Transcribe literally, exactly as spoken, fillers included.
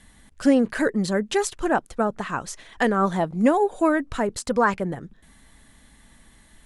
Clean curtains are just put up throughout the house, and I'll have no horrid pipes to blacken them.